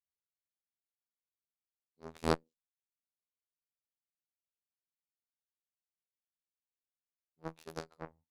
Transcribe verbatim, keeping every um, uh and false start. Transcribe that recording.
Ok, d'accord.